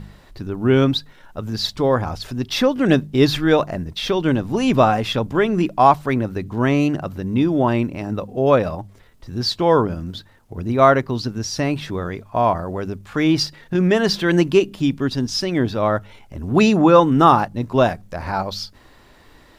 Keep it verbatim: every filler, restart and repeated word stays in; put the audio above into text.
to the rooms of the storehouse. For the children of Israel and the children of Levi shall bring the offering of the grain of the new wine and the oil to the storerooms, where the articles of the sanctuary are, where the priests who minister and the gatekeepers and singers are, and we will not neglect the house